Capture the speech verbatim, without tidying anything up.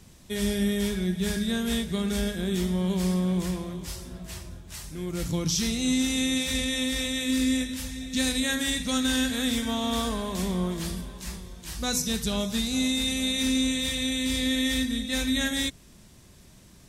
گریه میکنه ای وای نور خورشید گریه میکنه ای وای بس که تابید گریه میکنه